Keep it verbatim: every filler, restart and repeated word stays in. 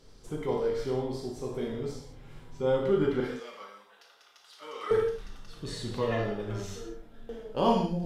Cette contraction sur certains muscles. C'est un peu déplaisant. C'est pas super à l'aise. Oh mon